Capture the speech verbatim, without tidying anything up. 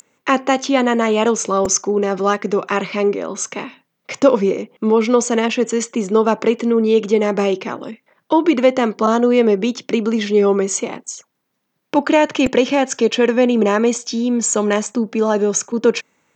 A Tatiana na Jaroslavskú na vlak do Archangelska. Kto vie, možno sa naše cesty znova pretnú niekde na Bajkale. Obidve tam plánujeme byť približne o mesiac. Po krátkej prechádzke Červeným námestím som nastúpila do skutočného